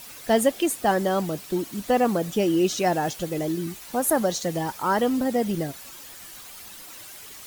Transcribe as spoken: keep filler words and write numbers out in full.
Kazakhstan ಮತ್ತು ಇತರ ಮಧ್ಯ ಏಷ್ಯಾ ರಾಷ್ಟ್ರಗಳಲ್ಲಿ ಹೊಸ ವರ್ಷದ ಆರಂಭದ ದಿನ.